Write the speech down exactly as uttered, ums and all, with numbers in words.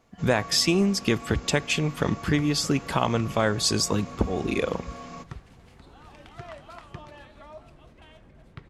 Vaccines give protection from previously common viruses like polio.